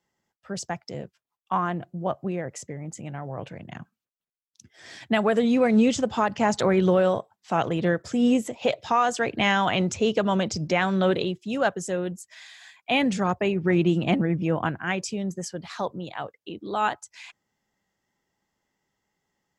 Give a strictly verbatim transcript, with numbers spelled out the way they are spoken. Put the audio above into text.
perspective on what we are experiencing in our world right now. Now, whether you are new to the podcast or a loyal thought leader, please hit pause right now and take a moment to download a few episodes and drop a rating and review on iTunes. This would help me out a lot.